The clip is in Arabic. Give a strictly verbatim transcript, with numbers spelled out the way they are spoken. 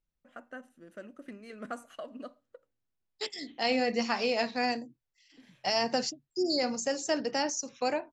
حتى في فلوكة في النيل مع اصحابنا. ايوه دي حقيقة فعلا. آه طب شفتي مسلسل بتاع الصفارة؟